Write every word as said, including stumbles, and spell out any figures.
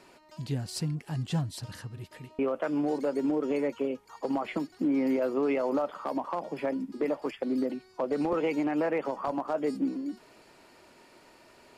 جاسنګ انجان سره خبرې کړې. یو تن مور د مور غېږه کې او ماشوم یا زوی یا اولاد خامخا خوشحال بل خوشحالي لري او د مور غېږ نه لري خو خامخا د